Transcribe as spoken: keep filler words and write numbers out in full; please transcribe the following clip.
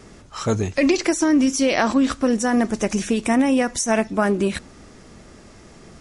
خدي ډېر کسان دي چې هغه خپل ځان نه په تکلیفي کنه یا په سړک باندې